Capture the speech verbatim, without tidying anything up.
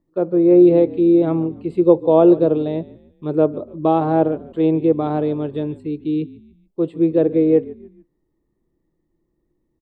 का तो यही है कि हम किसी को कॉल कर लें, मतलब बाहर ट्रेन के बाहर इमरजेंसी की कुछ भी करके ये